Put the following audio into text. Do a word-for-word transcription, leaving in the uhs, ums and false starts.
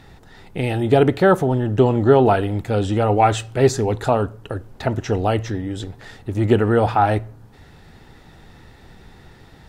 And you got to be careful when you're doing grill lighting, because you got to watch basically what color or temperature light you're using. If you get a real high